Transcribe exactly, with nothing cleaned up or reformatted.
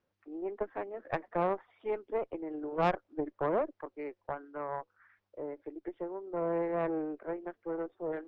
quinientos años ha estado siempre en el lugar del poder, porque cuando eh, Felipe segundo era el rey más poderoso del